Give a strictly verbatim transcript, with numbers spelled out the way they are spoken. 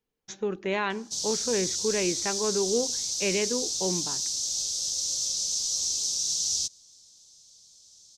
urtean oso eskura izango dugu eredu on bat.